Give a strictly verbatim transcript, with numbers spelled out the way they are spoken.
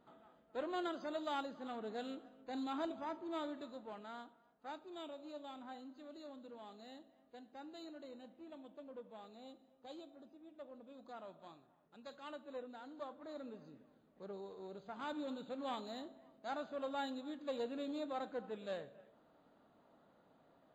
பெருமானார் ஸல்லல்லாஹு அலைஹி வஸல்லம் அவர்கள் தன் மகள் ஃபாத்திமா வீட்டுக்கு போனா ஃபாத்திமா ரலியல்லாஹு அன்ஹா எஞ்சி வெளியே வந்துருவாங்க. தன் தந்தையினுடைய நெற்றியில முத்தம் கொடுப்பாங்க, கையை பிடிச்சு வீட்டுல கொண்டு போய் உட்கார வைப்பாங்க. அந்த காலத்துல இருந்த அன்பு அப்படியே இருந்துச்சு. ஒரு ஒரு சஹாபி வந்து சொல்லுவாங்க, யார சொல்லலாம், எங்க வீட்டுல எதுலையுமே பரக்கத்து இல்லை,